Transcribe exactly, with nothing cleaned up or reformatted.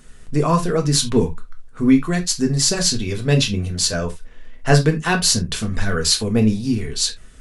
The author of this book, who regrets the necessity of mentioning himself, has been absent from Paris for many years.